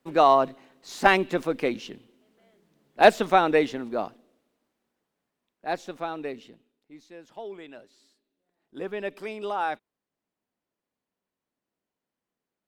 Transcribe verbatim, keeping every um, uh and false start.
of God, sanctification. That's the foundation of God. That's the foundation. He says holiness, living a clean life.